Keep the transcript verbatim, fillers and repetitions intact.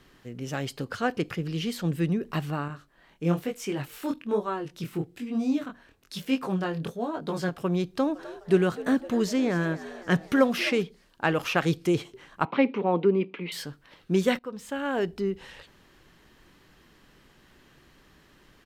Les aristocrates, les privilégiés sont devenus avares. Et en fait, c'est la faute morale qu'il faut punir qui fait qu'on a le droit, dans un premier temps, de leur imposer un, un plancher à leur charité. Après, ils pourront en donner plus. Mais il y a comme ça... de